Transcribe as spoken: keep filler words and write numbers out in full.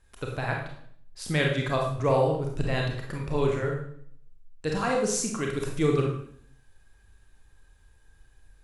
The fact, Smerdjakov drawled with pedantic composure, that I have a secret with Fyodor